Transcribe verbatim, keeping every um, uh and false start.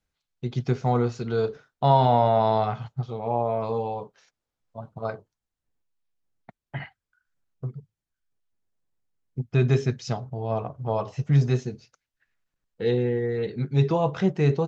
et qui te font le, le... Oh, genre, oh, oh, ouais, ouais. De déception. Voilà, voilà. C'est plus déception. Et, mais toi, après, t'es, toi,